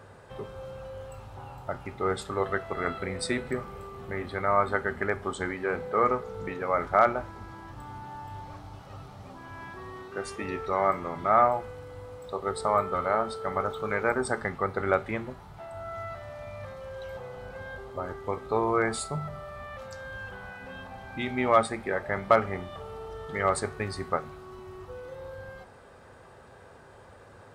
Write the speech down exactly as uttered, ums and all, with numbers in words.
Aquí todo esto lo recorrí al principio. Me hice una base acá que le puse Villa del Toro, Villa Valhalla, castillito abandonado, torres abandonadas, cámaras funerarias. Acá encontré la tienda. Bajé por todo esto y mi base queda acá en Valheim, mi base principal.